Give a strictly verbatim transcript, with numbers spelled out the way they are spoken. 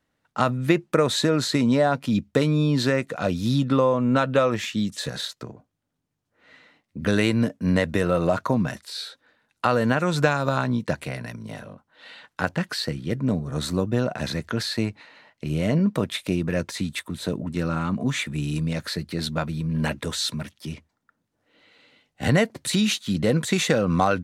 a vyprosil si nějaký penízek a jídlo na další cestu. Glynn nebyl lakomec, ale na rozdávání také neměl. A tak se jednou rozlobil a řekl si, jen počkej, bratříčku, co udělám, už vím, jak se tě zbavím na dosmrti. Hned příští den přišel Maldoror